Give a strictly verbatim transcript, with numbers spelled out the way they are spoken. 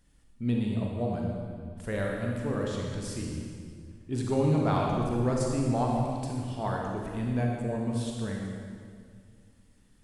Many a woman, fair and flourishing to see, is going about with a rusty, moth-eaten heart within that form of strength